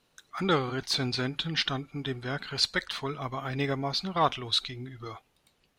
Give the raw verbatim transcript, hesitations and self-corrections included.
Andere Rezensenten standen dem Werk respektvoll, aber einigermaßen ratlos gegenüber.